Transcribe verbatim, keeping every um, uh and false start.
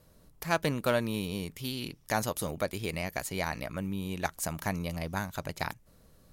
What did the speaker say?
ถ้าเป็นกรณีที่การสอบสวนอุบัติเหตุในอากาศยานเนี่ยมันมีหลักสำคัญยังไงบ้างครับอาจารย์